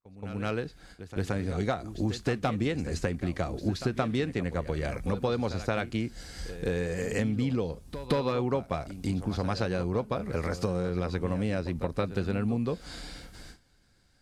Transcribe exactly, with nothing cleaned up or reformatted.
comunales le están diciendo, oiga, usted también está implicado, usted también tiene que apoyar. No podemos estar aquí eh, en vilo toda Europa, incluso más allá de Europa, el resto de las economías importantes en el mundo,